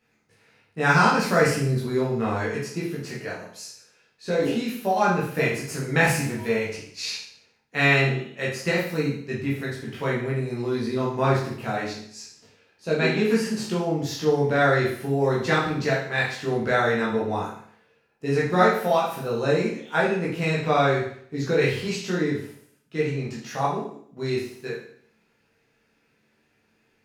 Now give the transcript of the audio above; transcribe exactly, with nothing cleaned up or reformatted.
Now, harness racing, as we all know, it's different to gallops. So if you find the fence, it's a massive advantage. And it's definitely the difference between winning and losing on most occasions. So Magnificent Storm's drawn barrier four, Jumping Jack Max drawn barrier number one. There's a great fight for the lead. Aidan De Campo, who's got a history of getting into trouble with the